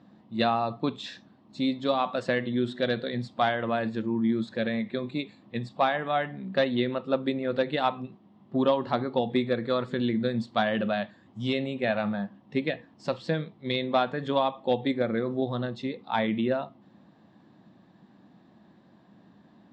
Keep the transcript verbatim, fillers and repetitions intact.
या कुछ चीज़ जो आप असेट यूज़ करें तो इंस्पायर्ड बाय ज़रूर यूज़ करें, क्योंकि इंस्पायर्ड वर्ड का ये मतलब भी नहीं होता कि आप पूरा उठा के कॉपी करके और फिर लिख दो इंस्पायर्ड बाय, ये नहीं कह रहा मैं, ठीक है। सबसे मेन बात है जो आप कॉपी कर रहे हो वो होना चाहिए आइडिया